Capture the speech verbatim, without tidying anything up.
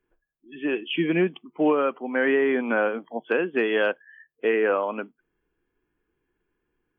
je suis venu pour pour marier une, une Française et euh, et euh, on a